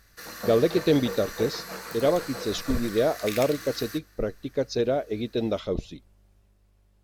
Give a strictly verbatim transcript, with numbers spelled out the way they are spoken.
Galdeketen bitartez, erabakitze eskubidea aldarrikatzetik praktikatzera egiten da jauzi.